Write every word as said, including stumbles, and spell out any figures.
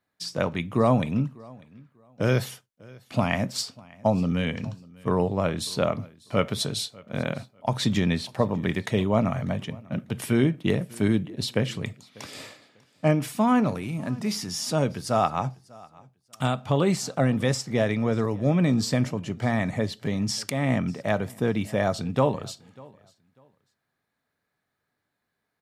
they'll be growing Earth plants on the moon for all those um, purposes. Uh, oxygen is probably the key one, I imagine. But food, yeah, food especially. And finally, and this is so bizarre, uh, police are investigating whether a woman in central Japan has been scammed out of thirty thousand dollars.